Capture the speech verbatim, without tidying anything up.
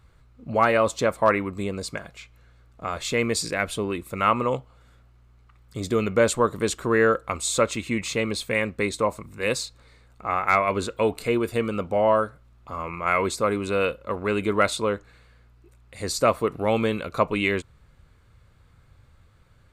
why else Jeff Hardy would be in this match. Uh, Sheamus is absolutely phenomenal. He's doing the best work of his career. I'm such a huge Sheamus fan based off of this. Uh, I, I was okay with him in the bar. Um, I always thought he was a, a really good wrestler. His stuff with Roman a couple years